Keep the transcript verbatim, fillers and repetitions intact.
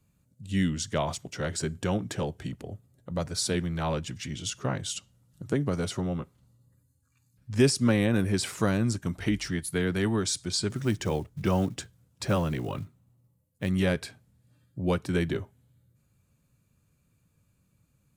use gospel tracts that don't tell people about the saving knowledge of Jesus Christ. And think about this for a moment. This man and his friends, the compatriots there, they were specifically told, don't tell anyone. And yet, what do they do?